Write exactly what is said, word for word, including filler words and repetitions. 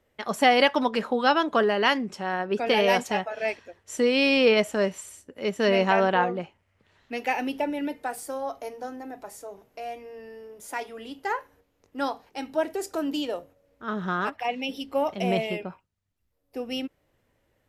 O sea, era como que jugaban con la lancha, Con la ¿viste? O lancha, sea, correcto. sí, eso es, eso Me es encantó. adorable. Me enca- a mí también me pasó, ¿en dónde me pasó? ¿En Sayulita? No, en Puerto Escondido. Ajá, Acá en México en eh, México. tuvimos